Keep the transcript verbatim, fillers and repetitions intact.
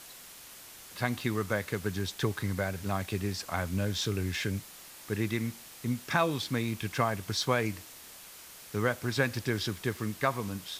Thank you, Rebecca, for just talking about it like it is. I have no solution, but it im impels me to try to persuade the representatives of different governments